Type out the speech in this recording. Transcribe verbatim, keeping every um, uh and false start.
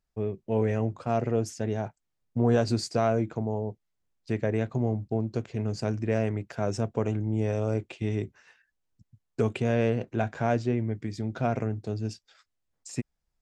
o, o vea un carro estaría muy asustado y como llegaría como a un punto que no saldría de mi casa por el miedo de que toque la calle y me pise un carro. Entonces, sí.